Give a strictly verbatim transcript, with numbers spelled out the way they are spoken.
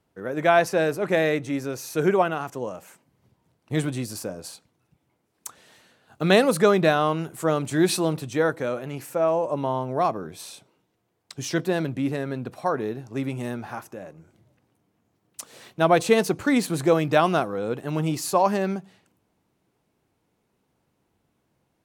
Right? The guy says, okay, Jesus, so who do I not have to love? Here's what Jesus says. A man was going down from Jerusalem to Jericho, and he fell among robbers, who stripped him and beat him and departed, leaving him half dead. Now by chance a priest was going down that road, and when he saw him,